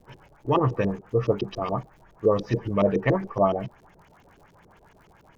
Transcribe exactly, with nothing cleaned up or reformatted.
One of them, referred to Tar, was hidden by the campfire.